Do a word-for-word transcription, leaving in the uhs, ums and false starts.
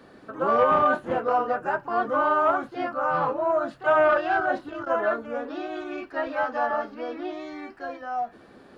Подушечка, как подушечка, устояла сила, развеликая, да развеликая.